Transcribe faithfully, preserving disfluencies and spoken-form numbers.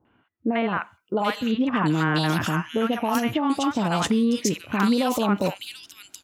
ในหลักร้อยปีที่ผ่านมาแล้วนะคะโดยเฉพาะในช่วงต้นศตวรรษที่ยี่สิบครั้งที่โลกตะวันตก